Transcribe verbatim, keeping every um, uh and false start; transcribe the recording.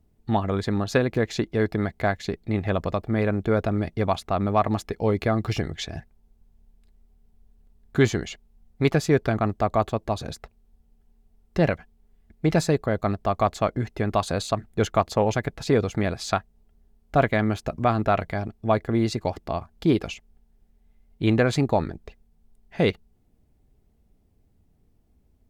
mahdollisimman selkeäksi ja ytimekkääksi, niin helpotat meidän työtämme ja vastaamme varmasti oikeaan kysymykseen. Kysymys. Mitä sijoittajan kannattaa katsoa taseesta? Terve. Mitä seikkoja kannattaa katsoa yhtiön taseessa, jos katsoo osaketta sijoitusmielessä? Tärkeimmästä vähän tärkeään, vaikka viisi kohtaa. Kiitos. Inderesin kommentti. Hei.